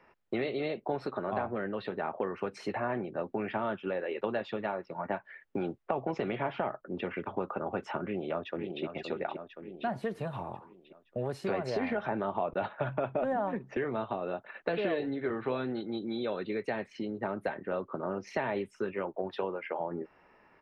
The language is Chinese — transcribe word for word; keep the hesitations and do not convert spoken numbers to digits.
因为因为公司可能大部分人都休假，哦、或者说其他你的供应商啊之类的也都在休假的情况下，你到公司也没啥事儿，你就是他会可能会强制你要求你这天休假，那其实挺好。我希望对，其实还蛮好的。对啊，其实蛮好的。但是你比如说你你你有这个假期，你想攒着，可能下一次这种公休的时候，你